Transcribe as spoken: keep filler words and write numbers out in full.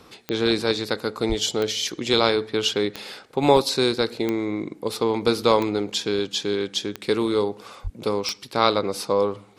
Jeżeli zajdzie taka konieczność, udzielają pierwszej pomocy takim osobom bezdomnym, czy, czy, czy kierują do szpitala na S O R.